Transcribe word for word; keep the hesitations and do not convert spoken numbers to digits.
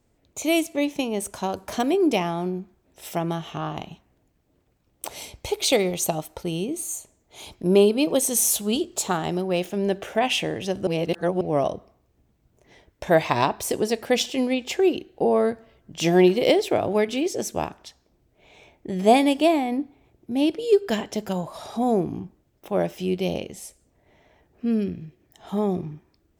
Today's briefing is called Coming Down from a High. Picture yourself, please. Maybe it was a sweet time away from the pressures of the world. Perhaps it was a Christian retreat or journey to Israel where Jesus walked. Then again, maybe you got to go home for a few days. Hmm, home.